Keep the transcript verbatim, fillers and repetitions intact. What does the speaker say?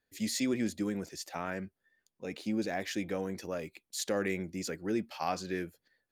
if you see what he was doing with his time, like he was actually going to like starting these like really positive